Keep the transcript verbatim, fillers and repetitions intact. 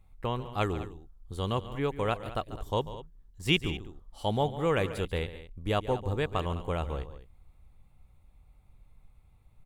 আৰু জনপ্ৰিয় কৰা এটা উৎসৱ যিটো সমগ্ৰ ৰাজ্যতে ব্যাপকভাৱে পালন কৰা হয়।